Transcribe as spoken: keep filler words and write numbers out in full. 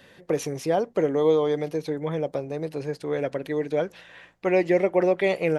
presencial, pero luego obviamente estuvimos en la pandemia, entonces estuve en la parte virtual. Pero yo recuerdo que en